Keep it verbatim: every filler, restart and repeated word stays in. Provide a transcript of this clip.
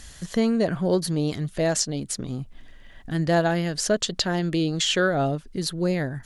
The thing that holds me and fascinates me, and that I have such a time being sure of, is where.